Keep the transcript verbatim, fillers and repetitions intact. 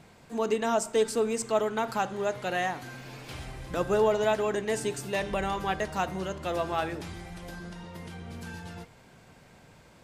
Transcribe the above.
મોદીના હસ્તે એકસો વીસ કરોડના ખાતમુહૂર્ત કરાયા. ડભોઈ વડોદરા રોડને સિક્સ લેન બનાવવા માટે ખાતમુહૂર્ત કરવામાં આવ્યું.